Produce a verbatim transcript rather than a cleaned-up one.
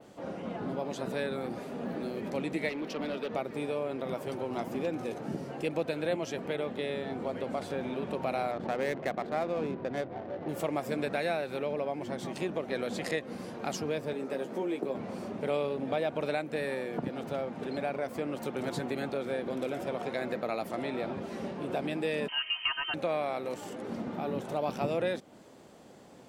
No vamos a hacer política y mucho menos de partido en relación con un accidente. Tiempo tendremos y espero que en cuanto pase el luto para saber qué ha pasado y tener información detallada, desde luego lo vamos a exigir porque lo exige a su vez el interés público, pero vaya por delante que nuestra primera reacción, nuestro primer sentimiento es de condolencia lógicamente para la familia, ¿no? Y también de a los, a los trabajadores.